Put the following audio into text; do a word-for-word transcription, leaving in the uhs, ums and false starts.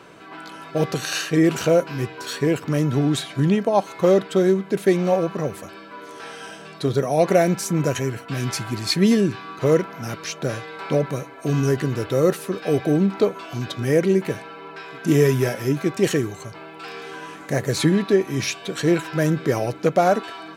Auch die Kirche mit Kirchgemeindehaus Hünibach gehört zu Hilterfingen-Oberhofen. Zu der angrenzenden Kirchgemeinde Sigriswil gehört nebst den oben umliegenden Dörfern auch Gunten und Merlingen. Die haben eine eigene Kirche. Gegen Süden ist die Kirchgemeinde Beatenberg,